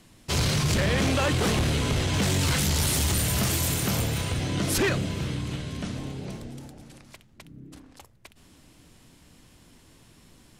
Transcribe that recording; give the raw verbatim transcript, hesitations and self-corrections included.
チェーンライトニングせや。